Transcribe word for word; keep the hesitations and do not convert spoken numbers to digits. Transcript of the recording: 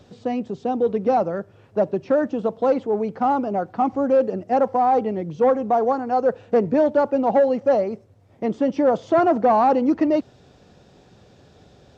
saints assembled together, that the church is a place where we come and are comforted and edified and exhorted by one another and built up in the holy faith. And since you're a son of God and you can make